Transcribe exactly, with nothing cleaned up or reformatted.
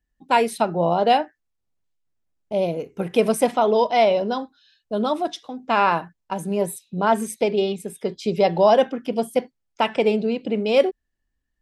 Tá isso agora, é, porque você falou, é, eu não, eu não vou te contar as minhas más experiências que eu tive agora, porque você está querendo ir primeiro